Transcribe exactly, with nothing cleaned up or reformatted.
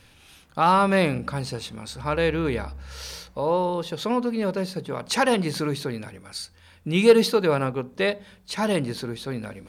アーメン、感謝します。ハレルヤ。おー、その時に私たちはチャレンジする人になります。逃げる人ではなくってチャレンジする人になります。